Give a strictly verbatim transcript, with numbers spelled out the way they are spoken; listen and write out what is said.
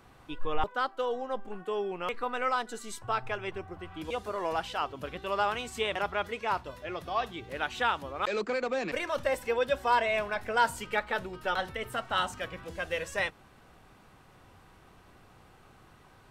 Piccola. Ho votato uno punto uno e come lo lancio si spacca il vetro protettivo. Io però l'ho lasciato perché te lo davano insieme, era preapplicato, e lo togli e lasciamolo, no? E lo credo bene. Primo test che voglio fare è una classica caduta altezza tasca che può cadere sempre.